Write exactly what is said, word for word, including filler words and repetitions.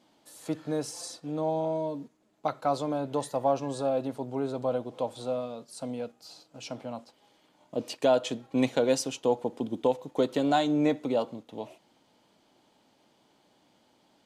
Фитнес, но пак казваме, е доста важно за един футболист да бъде готов за самият шампионат. А ти каза, че не харесваш толкова подготовка, което е най-неприятното в